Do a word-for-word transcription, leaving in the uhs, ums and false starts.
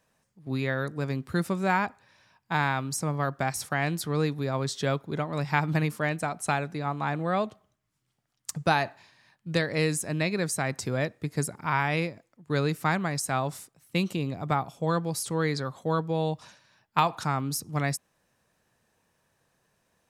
we are living proof of that. Um, some of our best friends, really, we always joke, we don't really have many friends outside of the online world, but there is a negative side to it because I really find myself thinking about horrible stories or horrible outcomes when I